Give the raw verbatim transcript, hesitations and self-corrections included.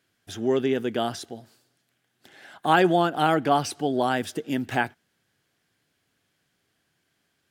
is worthy of the gospel. I want our gospel lives to impact